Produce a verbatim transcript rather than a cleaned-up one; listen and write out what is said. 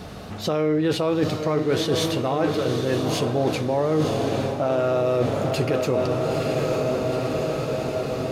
So yes, I need to progress this tonight and then some more tomorrow uh, to get to a